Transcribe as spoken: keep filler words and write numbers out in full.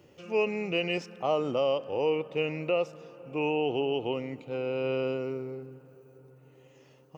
Schwunden ist aller Orten das Dunkel.